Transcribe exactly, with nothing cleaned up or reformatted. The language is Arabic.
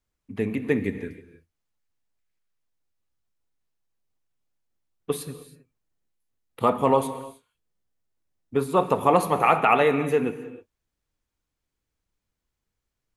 جدا جدا جدا. بص، طيب خلاص. بالظبط، طب خلاص ما تعدي عليا ننزل نت...